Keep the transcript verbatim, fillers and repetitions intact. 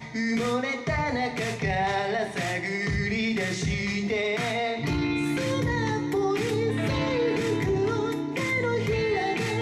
埋もれた中から探り出して